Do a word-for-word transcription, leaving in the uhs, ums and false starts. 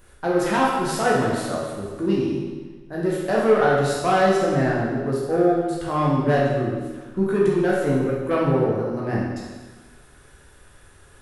I was half beside myself with glee, and if ever I despised a man, it was old Tom Redruth, who could do nothing but grumble and lament.